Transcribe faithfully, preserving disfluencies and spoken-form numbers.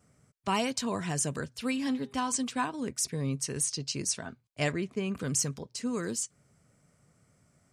Viator has over three hundred thousand travel experiences to choose from. Everything from simple tours